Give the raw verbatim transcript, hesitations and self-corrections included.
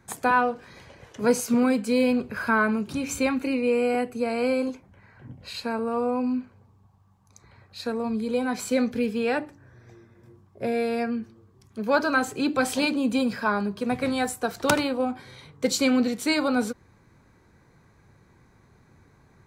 Стал восьмой день Хануки. Всем привет, Яэль, шалом, шалом, Елена, всем привет. Эм, вот у нас и последний день Хануки, наконец-то, в Торе его, точнее, мудрецы его называют.